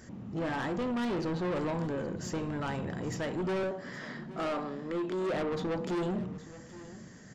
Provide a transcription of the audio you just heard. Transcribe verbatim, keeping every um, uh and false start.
Yeah, I think mine is also along the same line. ah. It's like either um, maybe I was walking